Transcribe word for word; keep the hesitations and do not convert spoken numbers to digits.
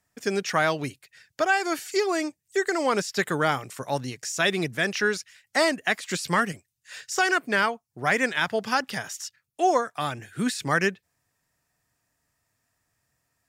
within the trial week, but I have a feeling you're going to want to stick around for all the exciting adventures and extra smarting. Sign up now, right in Apple Podcasts, or on Who Smarted.